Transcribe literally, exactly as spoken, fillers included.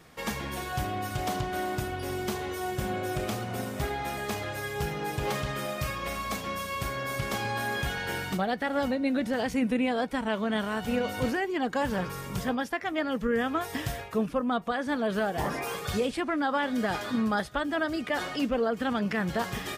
Bona tarda, benvinguts a la sintonia de Tarragona Ràdio. Us he de dir una cosa, se m'està canviant el programa conforme passen les hores. I això per una banda m'espanta una mica i per l'altra m'encanta,